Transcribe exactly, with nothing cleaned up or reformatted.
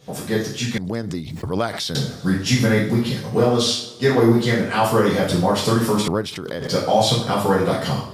Don't forget that you can win the Relax and Rejuvenate Weekend, Wellness Getaway Weekend in Alpharetta. You have to March thirty-first to register at uh, awesome alpharetta dot com.